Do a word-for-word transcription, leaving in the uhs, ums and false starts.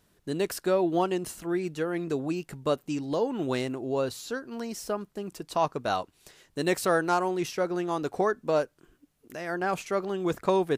The Knicks go one and three during the week, but the lone win was certainly something to talk about. The Knicks are not only struggling on the court, but they are now struggling with COVID.